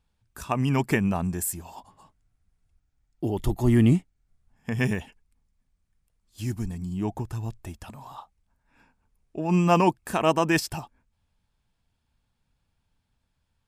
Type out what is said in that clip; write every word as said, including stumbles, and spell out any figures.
髪の毛なんですよ。男湯に？ええ。湯船に横たわっていたのは女の体でした。